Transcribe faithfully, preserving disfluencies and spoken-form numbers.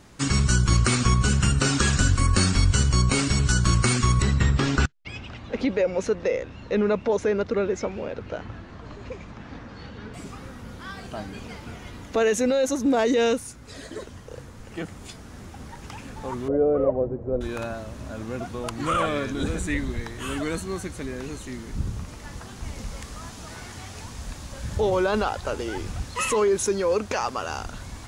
Aquí vemos a Adele en una pose de naturaleza muerta. Parece uno de esos mayas. ¿Qué? Orgullo de la homosexualidad, Alberto. No, no es así, güey. El orgullo de la homosexualidad es así, güey. Hola, Natalie. Soy el señor Cámara.